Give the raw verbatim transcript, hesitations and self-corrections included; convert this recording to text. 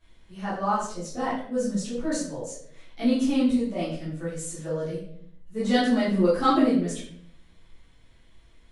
He had lost his bet was Mister Percival's, and he came to thank him for his civility. The gentleman who accompanied Mister